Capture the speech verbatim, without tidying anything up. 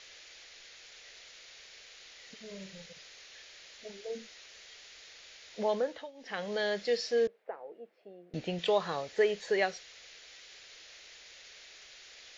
嗯，我们我们通常呢，就是早一期已经做好这一次要